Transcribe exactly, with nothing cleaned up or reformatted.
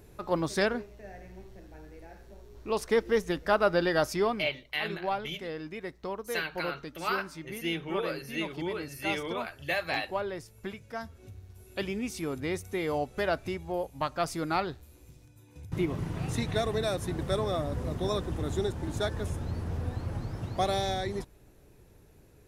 a conocer los jefes de cada delegación, al igual que el director de Protección Civil, Florentino Jiménez Castro, el cual explica el inicio de este operativo vacacional. Sí, claro, mira, se invitaron a, a todas las corporaciones policíacas para iniciar